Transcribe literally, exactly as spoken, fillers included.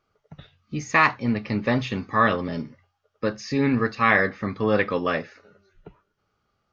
He sat in the Convention Parliament, but soon retired from political life.